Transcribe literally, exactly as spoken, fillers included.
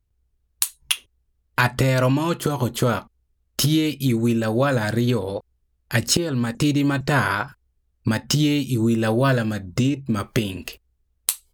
Atero ma ocwak ocwak tye i wi lawala aryo, acel matidi matar ma tye i wi lawala madit ma pink.